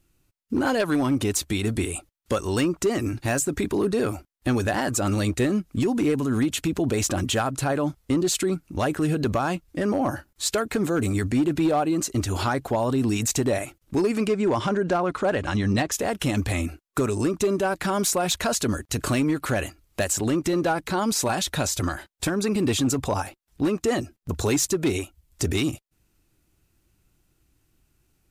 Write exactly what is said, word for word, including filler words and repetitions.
Not everyone gets B two B, but LinkedIn has the people who do. And with ads on LinkedIn, you'll be able to reach people based on job title, industry, likelihood to buy, and more. Start converting your B two B audience into high-quality leads today. We'll even give you a one hundred dollars credit on your next ad campaign. Go to linkedin.com slash customer to claim your credit. That's linkedin.com slash customer. Terms and conditions apply. LinkedIn, the place to be, to be.